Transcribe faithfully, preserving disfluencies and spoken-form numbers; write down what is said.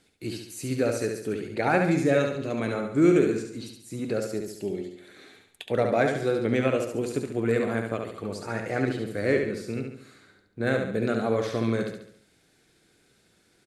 ich ziehe das jetzt durch, egal wie sehr das unter meiner Würde ist, ich ziehe das jetzt durch. Oder beispielsweise, bei mir war das größte Problem einfach, ich komme aus ärmlichen Verhältnissen, ne, bin dann aber schon mit